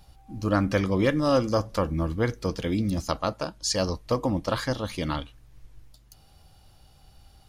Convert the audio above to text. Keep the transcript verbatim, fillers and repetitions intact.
Durante el gobierno del doctor Norberto Treviño Zapata se adoptó como traje regional.